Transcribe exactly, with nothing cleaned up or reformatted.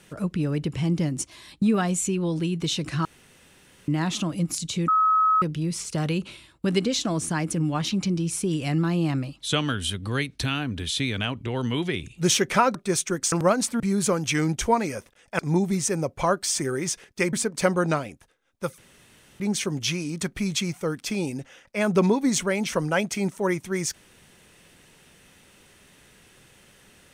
for opioid dependence. U I C will lead the Chicago National Institute Abuse study with additional sites in Washington, D C and Miami. Summer's a great time to see an outdoor movie. The Chicago District runs through views on June twentieth, and Movies in the Park series debuts September ninth. The ratings from G to P G thirteen, and the movies range from nineteen forty-three's